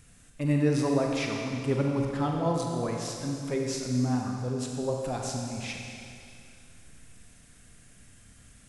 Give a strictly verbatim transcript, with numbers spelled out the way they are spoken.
And it is a lecture when given with Conwell's voice and face and manner that is full of fascination.